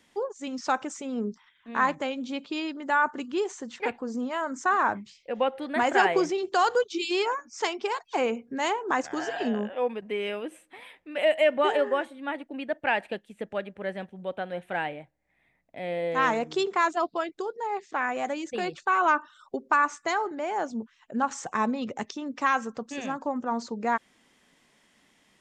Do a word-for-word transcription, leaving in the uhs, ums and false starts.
cozinho, só que assim, ai, Hum. tem dia que me dá uma preguiça de ficar cozinhando, sabe? Eu boto tudo na Mas eu praia. cozinho todo dia sem querer, né? Mas cozinho. Ah, oh, meu Deus. Eu, eu, bo- eu gosto demais de comida prática, que você pode, por exemplo, botar no airfryer. É, Ah, aqui em casa eu ponho tudo na airfryer, era isso que eu ia sim. te falar. O pastel mesmo, nossa, amiga, aqui em casa eu tô Hum. precisando comprar um sugar